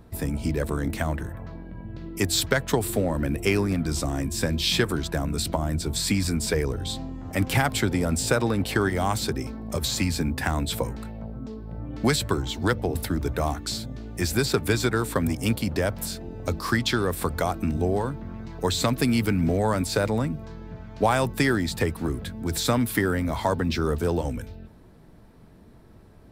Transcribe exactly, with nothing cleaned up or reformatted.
thing he'd ever encountered. Its spectral form and alien design send shivers down the spines of seasoned sailors and capture the unsettling curiosity of seasoned townsfolk. Whispers ripple through the docks. Is this a visitor from the inky depths, a creature of forgotten lore, or something even more unsettling? Wild theories take root, with some fearing a harbinger of ill omen.